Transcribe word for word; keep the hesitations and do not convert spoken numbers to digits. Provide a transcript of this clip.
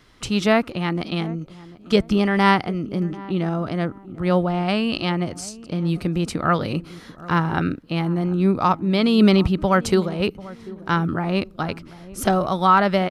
strategic and and get the internet and, and you know in a real way, and it's and you can be too early, um, and then you uh, many many people are too late, um, right? Like so a lot of it